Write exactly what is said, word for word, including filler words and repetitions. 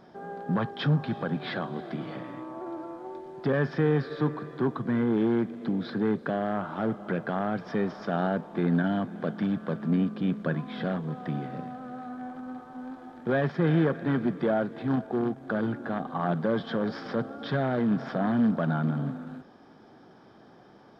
बच्चों की परीक्षा होती है। जैसे सुख दुख में एक दूसरे का हर प्रकार से साथ देना पति पत्नी की परीक्षा होती है, वैसे ही अपने विद्यार्थियों को कल का आदर्श और सच्चा इंसान बनाना